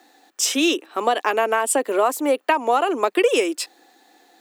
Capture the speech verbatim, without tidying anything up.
छी, हमर अनानासक रसमे एकटा मरल मकड़ी अछि।